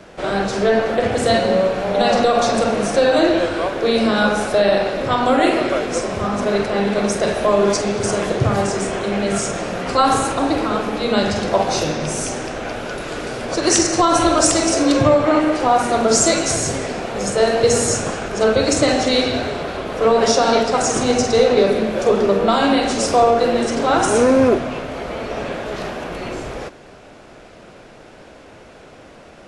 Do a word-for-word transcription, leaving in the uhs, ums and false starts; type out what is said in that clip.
And to rep represent United Auctions up in Stirling, we have uh, Pam Murray. So Pam's very kindly going to step forward to present the prizes in this class on behalf of United Auctions. So this is class number six in your programme, class number six. As I said, this is our biggest entry for all the Shiny classes here today. We have a total of nine entries forward in this class. Mm.